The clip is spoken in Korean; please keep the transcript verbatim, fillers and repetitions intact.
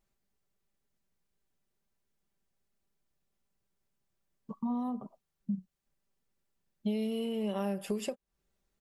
아, 예, 아, 좋으셨,